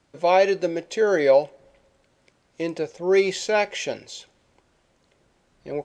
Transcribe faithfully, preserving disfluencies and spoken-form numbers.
divided the material into three sections. And we're